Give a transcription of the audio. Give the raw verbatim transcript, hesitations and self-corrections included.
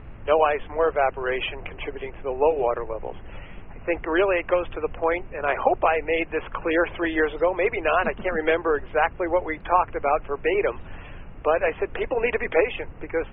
no ice, more evaporation, contributing to the low water levels. I think really it goes to the point, and I hope I made this clear three years ago, maybe not, I can't remember exactly what we talked about verbatim, but I said people need to be patient because